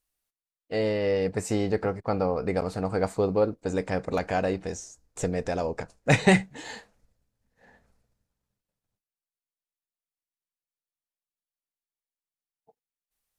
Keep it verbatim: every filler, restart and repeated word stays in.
Eh, pues sí, yo creo que cuando, digamos, uno juega fútbol, pues le cae por la cara y pues se mete a la boca.